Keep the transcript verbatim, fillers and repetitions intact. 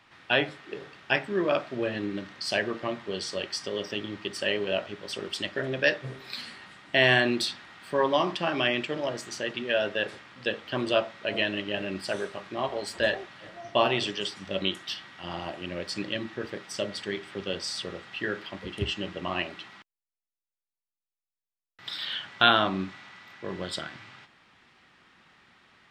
I I grew up when cyberpunk was like still a thing you could say without people sort of snickering a bit. And for a long time, I internalized this idea that, that comes up again and again in cyberpunk novels, that bodies are just the meat. Uh, you know, it's an imperfect substrate for the sort of pure computation of the mind. Um, where was I?